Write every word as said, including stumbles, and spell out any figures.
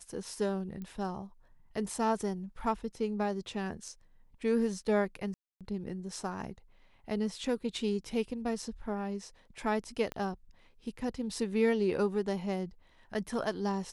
a stone and fell. And Sazan, profiting by the chance, drew his dirk and stabbed him in the side. And as Chokichi, taken by surprise, tried to get up, he cut him severely over the head, until at last